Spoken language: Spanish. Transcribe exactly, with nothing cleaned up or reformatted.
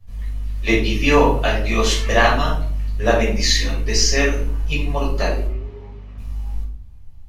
Le pidió al dios Brahma la bendición de ser inmortal.